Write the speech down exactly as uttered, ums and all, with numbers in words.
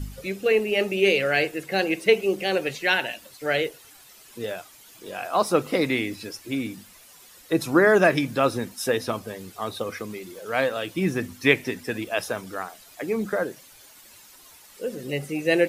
you play in the N B A, right? It's kind of, you're taking kind of a shot at us, right? Yeah, yeah. Also, K D is just he. It's rare that he doesn't say something on social media, right? Like he's addicted to the S M grind. I give him credit. Listen, it's, he's enter-